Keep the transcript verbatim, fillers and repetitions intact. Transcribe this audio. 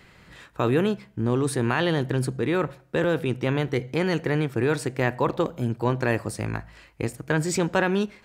Fabioni no luce mal en el tren superior, pero definitivamente en el tren inferior se queda corto en contra de Josema. Esta transición para mí